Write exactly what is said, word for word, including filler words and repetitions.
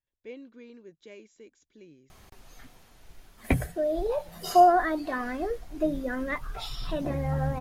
Bin green with J six, please. Three for a dime, the young peddler